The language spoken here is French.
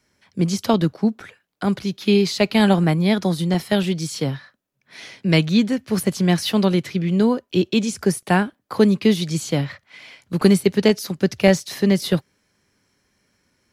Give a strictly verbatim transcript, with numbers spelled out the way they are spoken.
mais d'histoires de couple, impliqués chacun à leur manière dans une affaire judiciaire. Ma guide pour cette immersion dans les tribunaux est Edith Costa, chroniqueuse judiciaire. Vous connaissez peut-être son podcast Fenêtre sur